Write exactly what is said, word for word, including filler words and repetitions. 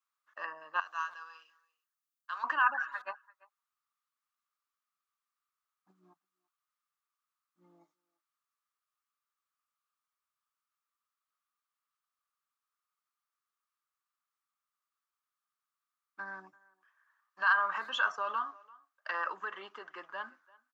آآ لأ ده عدوية. أنا ممكن أعرف حاجات إمم، إمم. إمم. لأ أنا ما باحبش أصالة، آآ overrated جدًا.